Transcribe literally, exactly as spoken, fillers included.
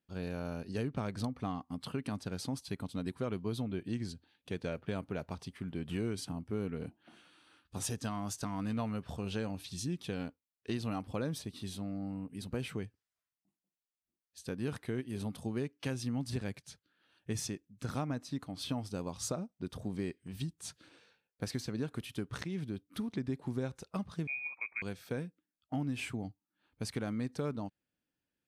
Et euh, il y a eu par exemple un, un truc intéressant, c'était quand on a découvert le boson de Higgs, qui a été appelé un peu la particule de Dieu. C'est un peu le, enfin c'était un, c'était un énorme projet en physique. Et ils ont eu un problème, c'est qu'ils ont, ils ont pas échoué. C'est-à-dire qu'ils ont trouvé quasiment direct. Et c'est dramatique en science d'avoir ça, de trouver vite, parce que ça veut dire que tu te prives de toutes les découvertes imprévues que tu aurais fait en échouant. Parce que la méthode en